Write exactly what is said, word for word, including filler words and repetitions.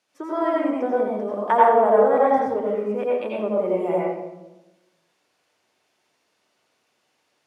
Su movimiento lento a lo largo de la superficie en gotelear.